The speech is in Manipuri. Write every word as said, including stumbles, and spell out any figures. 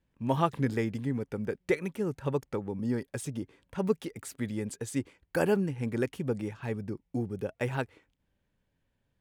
ꯃꯍꯥꯛꯅ ꯂꯩꯔꯤꯉꯩ ꯃꯇꯝꯗ ꯇꯦꯛꯅꯤꯀꯦꯜ ꯊꯕꯛ ꯇꯧꯕ ꯃꯤꯑꯣꯏ ꯑꯁꯤꯒꯤ ꯊꯕꯛꯀꯤ ꯑꯦꯛꯁꯄꯤꯔꯤꯌꯦꯟꯁ ꯑꯁꯤ ꯀꯔꯝꯅ ꯍꯦꯟꯒꯠꯂꯛꯈꯤꯕꯒꯦ ꯍꯥꯏꯕꯗꯨ ꯎꯕꯗ ꯑꯩꯍꯥꯛ